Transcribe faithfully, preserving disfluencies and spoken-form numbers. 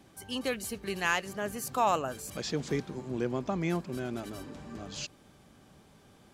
interdisciplinares nas escolas. Vai ser feito um levantamento, né, na, na, nas